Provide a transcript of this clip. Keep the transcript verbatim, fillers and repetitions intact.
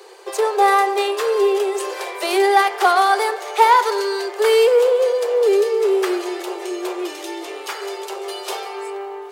to my knees, feel like calling heaven, please.